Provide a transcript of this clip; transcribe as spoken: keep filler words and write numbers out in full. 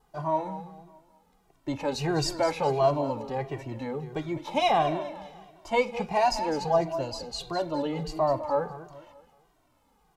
home because you're a special level of dick if you do. But you can take capacitors like this and spread the leads far apart.